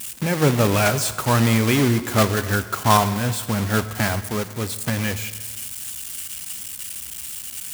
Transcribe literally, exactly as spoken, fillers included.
Nevertheless, Cornélie recovered her calmness when her pamphlet was finished.